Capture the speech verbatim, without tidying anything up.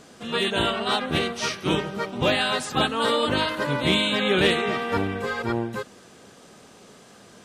My na lavičku, moja s panou na chvíli.